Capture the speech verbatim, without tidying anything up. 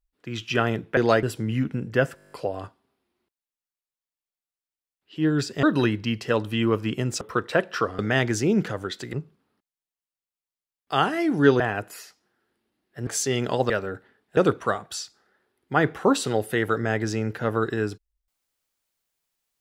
These giant, like this mutant Deathclaw. Here's a weirdly detailed view of the inside Protectron the magazine covers together. I really bats and seeing all the other other props. My personal favorite magazine cover is